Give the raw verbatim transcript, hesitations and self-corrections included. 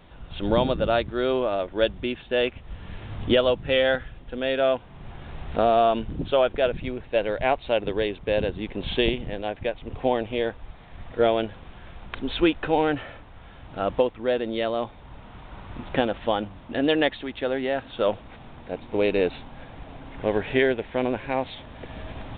some Roma that I grew, uh, red beefsteak, yellow pear, tomato. Um, so I've got a few that are outside of the raised bed, as you can see, and I've got some corn here growing, some sweet corn, uh, both red and yellow. It's kind of fun, and they're next to each other, yeah, so that's the way it is. Over here, the front of the house,